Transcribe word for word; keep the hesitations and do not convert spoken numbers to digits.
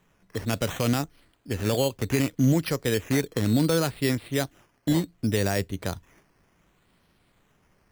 es una persona, desde luego, que tiene mucho que decir en el mundo de la ciencia y de la ética.